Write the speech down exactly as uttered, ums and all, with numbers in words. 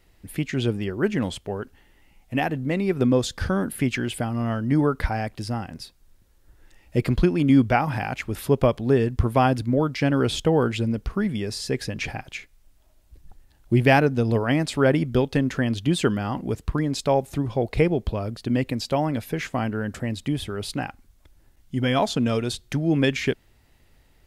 and features of the original Sport, and added many of the most current features found on our newer kayak designs. A completely new bow hatch with flip-up lid provides more generous storage than the previous six inch hatch. We've added the Lowrance-ready built-in transducer mount with pre-installed through-hole cable plugs to make installing a fish finder and transducer a snap. You may also notice dual midship